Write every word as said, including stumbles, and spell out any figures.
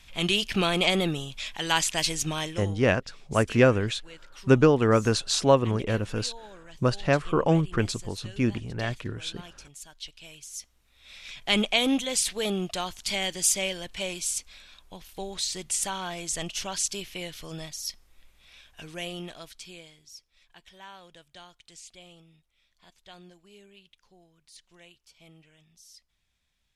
and eke mine enemy, alas, that is my Lord. And yet, like the others, the builder of this slovenly edifice must have her own principles of beauty and accuracy. An endless wind doth tear the sail apace, or forced sighs and trusty fearfulness. A rain of tears, a cloud of dark disdain, hath done the wearied chord's great hindrance.